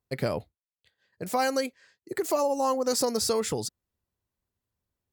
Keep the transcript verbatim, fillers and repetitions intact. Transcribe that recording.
Echo. And finally, you can follow along with us on the socials.